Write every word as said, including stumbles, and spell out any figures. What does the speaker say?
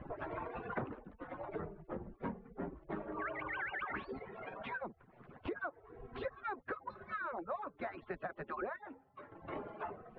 Jump! Jump! Jump! Come on! All gangsters have to do that.